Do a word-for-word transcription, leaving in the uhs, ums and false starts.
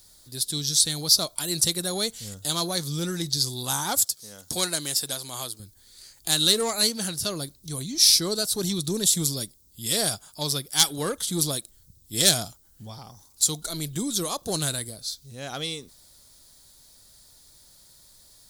This dude's just saying, what's up? I didn't take it that way. Yeah. And my wife literally just laughed, yeah. pointed at me and said, that's my husband. And later on, I even had to tell her, like, yo, are you sure that's what he was doing? And she was like, yeah. I was like, at work? She was like, yeah. Wow. So, I mean, dudes are up on that, I guess. Yeah, I mean,